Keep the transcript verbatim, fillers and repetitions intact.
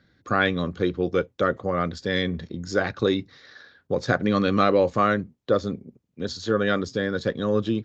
preying on people that don't quite understand exactly what's happening on their mobile phone, doesn't necessarily understand the technology.